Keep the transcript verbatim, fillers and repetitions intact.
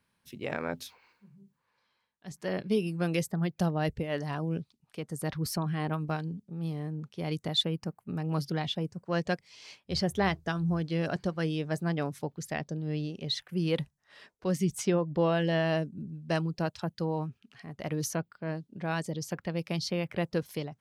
figyelmet. Azt végigböngésztem, hogy tavaly például kétezer-huszonháromban milyen kiállításaitok, megmozdulásaitok voltak, és azt láttam, hogy a tavalyi év az nagyon fókuszált a női és queer pozíciókból bemutatható hát erőszakra, az erőszak tevékenységekre, többféle